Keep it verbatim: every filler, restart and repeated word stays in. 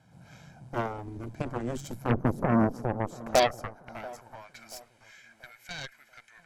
Um, that people used to focus on its most classic kinds of autism. And in fact, we've come to a